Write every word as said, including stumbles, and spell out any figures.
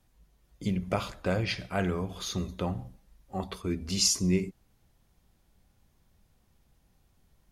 Il partage alors son temps entre Disney